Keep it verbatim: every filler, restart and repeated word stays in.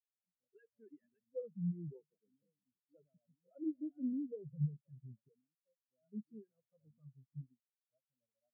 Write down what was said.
Let's do, yeah, let's go with the new goal for this one. I mean, there's a new goal for this championship. We've seen it a couple times this season.